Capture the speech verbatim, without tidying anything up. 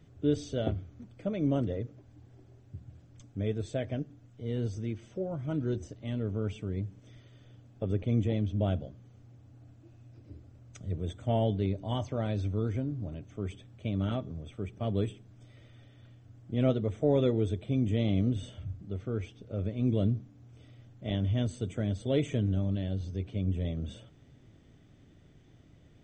This uh, coming Monday, May the second, is the four hundredth anniversary of the King James Bible. It was called the Authorized Version when it first came out and was first published. You know that before there was a King James, the first of England, and hence the translation known as the King James